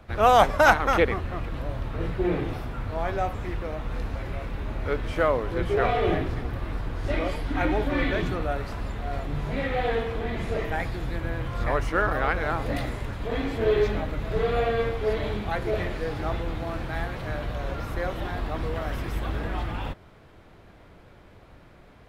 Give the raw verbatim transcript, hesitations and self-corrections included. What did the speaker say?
Oh. I'm kidding. Oh, I love people. It shows, it shows. I work for Electrolytes. Um, oh, sure, I know. I became the number one man, uh, uh, salesman, number one assistant.